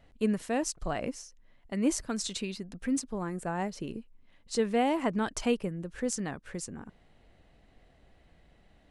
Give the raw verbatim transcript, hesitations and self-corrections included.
In the first place, and this constituted the principal anxiety, Javert had not taken the prisoner prisoner.